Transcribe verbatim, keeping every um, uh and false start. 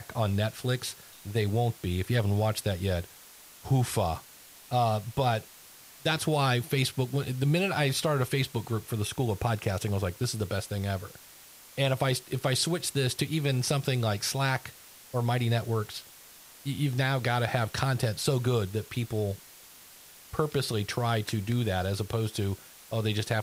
on Netflix. They won't be. If you haven't watched that yet, hoofa. Uh, but that's why Facebook, the minute I started a Facebook group for the School of Podcasting, I was like, this is the best thing ever. And if I, if I switch this to even something like Slack or Mighty Networks, you've now got to have content so good that people purposely try to do that, as opposed to, oh, they just have